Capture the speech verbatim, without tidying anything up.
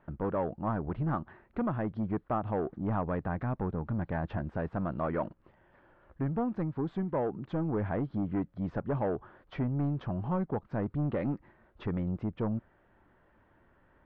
報道，我係胡天行，今日係二月八號，以下為大家報道今日嘅詳細新聞內容。聯邦政府宣布將會喺二月二十一號全面重開國際邊境，全面接種